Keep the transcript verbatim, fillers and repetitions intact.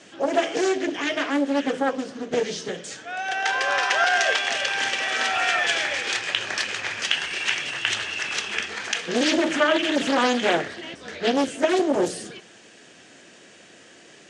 oder irgendeine andere Bevölkerungsgruppe richtet. Liebe Freundinnen und Freunde, wenn es sein muss,